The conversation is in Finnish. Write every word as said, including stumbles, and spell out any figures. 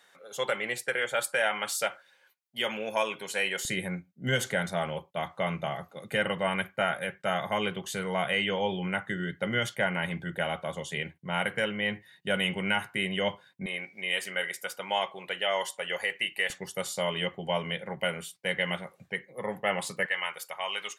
sote-ministeriössä, S T M:ssä, ja muu hallitus ei ole siihen myöskään saanut ottaa kantaa. Kerrotaan, että, että hallituksella ei ole ollut näkyvyyttä myöskään näihin pykälätasoisiin määritelmiin. Ja niin kuin nähtiin jo, niin, niin esimerkiksi tästä maakuntajaosta jo heti keskustassa oli joku valmi rupeamassa tekemään, te, rupeamassa tekemään tästä hallitus,